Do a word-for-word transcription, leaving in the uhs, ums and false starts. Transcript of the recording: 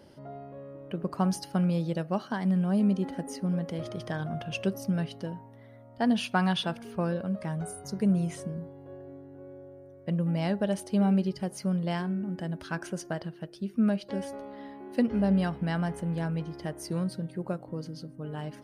Du bekommst von mir jede Woche eine neue Meditation, mit der ich dich darin unterstützen möchte, deine Schwangerschaft voll und ganz zu genießen. Wenn du mehr über das Thema Meditation lernen und deine Praxis weiter vertiefen möchtest, finden bei mir auch mehrmals im Jahr Meditations- und Yogakurse sowohl live